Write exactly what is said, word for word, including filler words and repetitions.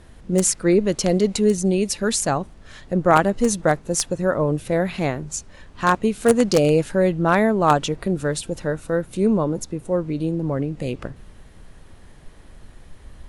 Miss Greeb attended to his needs herself, and brought up his breakfast with her own fair hands, happy for the day if her admired lodger conversed with her for a few moments before reading the morning paper.